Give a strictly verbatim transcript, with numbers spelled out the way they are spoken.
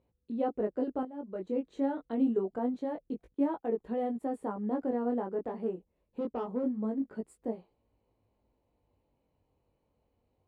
या प्रकल्पाला बजेटच्या आणि लोकांच्या इतक्या अडथळ्यांचा सामना करावा लागत आहे हे पाहून मन खचतंय.